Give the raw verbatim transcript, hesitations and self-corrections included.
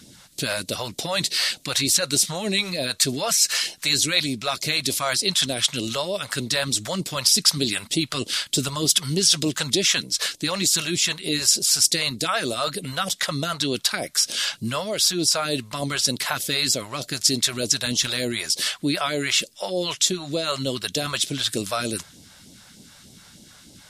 Uh, the whole point. But he said this morning uh, to us, the Israeli blockade defies international law and condemns one point six million people to the most miserable conditions. The only solution is sustained dialogue, not commando attacks, nor suicide bombers in cafes or rockets into residential areas. We Irish all too well know the damage political violence